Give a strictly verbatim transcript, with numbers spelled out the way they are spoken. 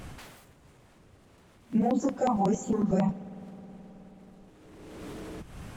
Музыка восемь вэ.